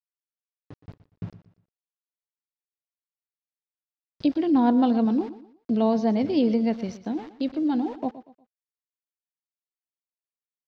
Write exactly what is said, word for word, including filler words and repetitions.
ఇప్పుడు నార్మల్‌గా మనం బ్లౌజ్ అనేది ఈ విధంగా తీస్తాం. ఇప్పుడు మనం ఒక